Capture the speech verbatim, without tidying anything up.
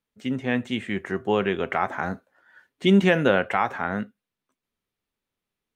今天继续直播这个杂谈。今天的杂谈